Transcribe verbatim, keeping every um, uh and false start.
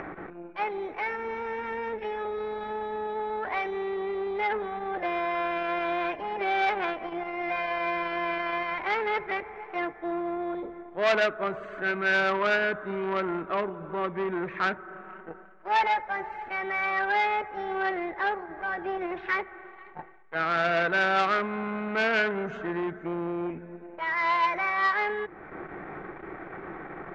أن أنذروا أنه لا إله إلا أنا فاتقون. خلق السماوات والأرض بالحق خلق السماوات والأرض بالحق تعالى عما يشركون. تعالى عما